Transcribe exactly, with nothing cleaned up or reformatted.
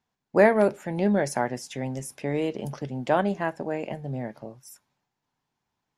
Ware wrote for numerous artists during this period, including Donny Hathaway and the Miracles.